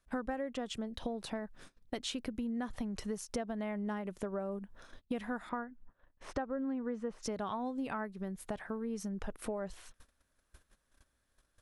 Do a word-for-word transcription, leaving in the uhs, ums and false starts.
Her better judgment told her that she could be nothing to this debonair knight of the road, yet her heart stubbornly resisted all the arguments that her reason put forth.